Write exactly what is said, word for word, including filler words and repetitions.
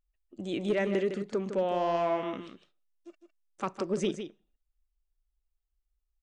di, di rendere tutto un po' fatto così.